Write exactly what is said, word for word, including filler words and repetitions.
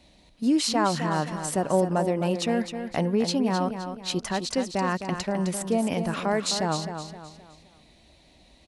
"You shall have," said Old Mother Nature, and reaching out, she touched his back and turned the skin into hard shell.